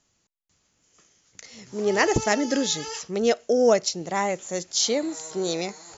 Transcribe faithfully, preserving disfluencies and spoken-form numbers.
мне надо с вами дружить мне очень нравится чем с ними